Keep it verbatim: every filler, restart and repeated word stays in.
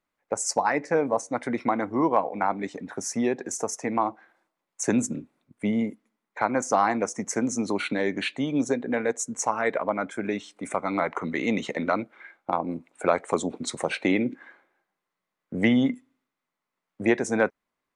Das Zweite, was natürlich meine Hörer unheimlich interessiert, ist das Thema Zinsen. Wie kann es sein, dass die Zinsen so schnell gestiegen sind in der letzten Zeit, aber natürlich die Vergangenheit können wir eh nicht ändern, ähm, vielleicht versuchen zu verstehen. Wie wird es in der